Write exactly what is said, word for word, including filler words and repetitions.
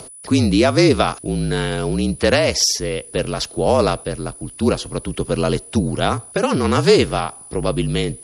Quindi aveva un, un interesse per la scuola, per la cultura, soprattutto per la lettura, però non aveva probabilmente